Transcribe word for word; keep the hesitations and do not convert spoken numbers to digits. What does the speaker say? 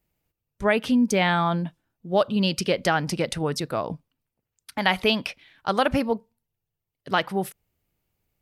breaking down what you need to get done to get towards your goal. And I think a lot of people like will